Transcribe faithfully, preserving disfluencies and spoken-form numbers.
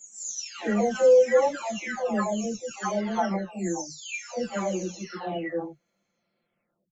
Indarkeria hasiko legaldetik zabalduta ematen dira, ez legaldetik igaraldera.